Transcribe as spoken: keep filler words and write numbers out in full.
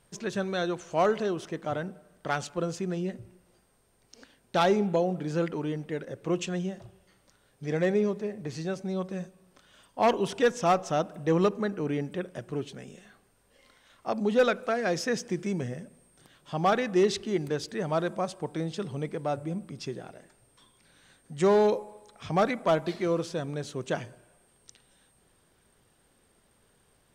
विश्लेषण में जो फॉल्ट है उसके कारण ट्रांसपेरेंसी नहीं है, time bound result oriented approach नहीं है, निर्णय नहीं होते, डिसीजंस नहीं होते हैं, और उसके साथ साथ डेवलपमेंट ओरिएंटेड अप्रोच नहीं है। अब मुझे लगता है ऐसे स्थिति में हमारे देश की इंडस्ट्री, हमारे पास पोटेंशियल होने के बाद भी हम पीछे जा रहे हैं। जो हमारी पार्टी की ओर से हमने सोचा है